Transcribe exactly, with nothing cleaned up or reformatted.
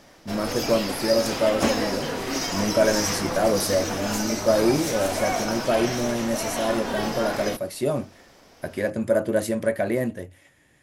Más que cuando fui a los Estados Unidos, nunca lo he necesitado. O sea, aquí en mi país, o sea, aquí en el país no es necesario tanto la calefacción. Aquí la temperatura siempre es caliente.